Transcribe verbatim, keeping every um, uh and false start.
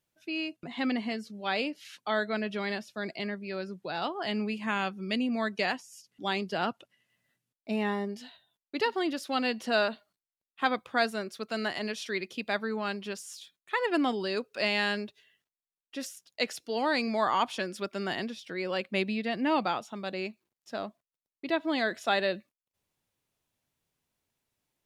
Him and his wife are going to join us for an interview as well. And we have many more guests lined up. And we definitely just wanted to have a presence within the industry to keep everyone just kind of in the loop and just exploring more options within the industry. Like maybe you didn't know about somebody. So we definitely are excited.